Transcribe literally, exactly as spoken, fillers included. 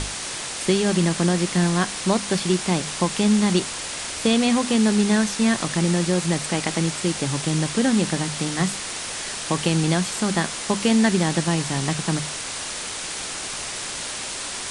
水曜日のこの時間はもっと知りたい保険ナビ。生命保険の見直しやお金の上手な使い方について保険のプロに伺っています。保険見直し相談、保険ナビのアドバイザー中亀